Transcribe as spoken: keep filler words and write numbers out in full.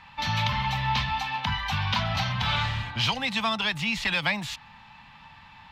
Journée du vendredi, c'est le vingt-six.